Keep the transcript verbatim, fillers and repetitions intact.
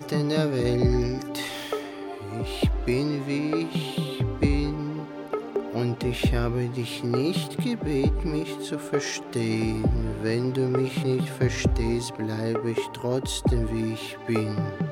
in der Welt. Ich bin wie ich bin und ich habe dich nicht gebeten, mich zu verstehen. Wenn du mich nicht verstehst, bleibe ich trotzdem wie ich bin.